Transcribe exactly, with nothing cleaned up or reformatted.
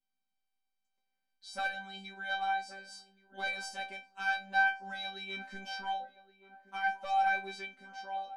Suddenly he realizes, wait a second, I'm not really in control. I thought I was in control.